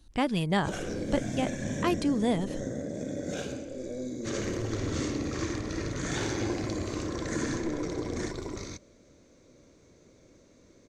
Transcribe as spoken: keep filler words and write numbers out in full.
Badly enough, but yet I do live.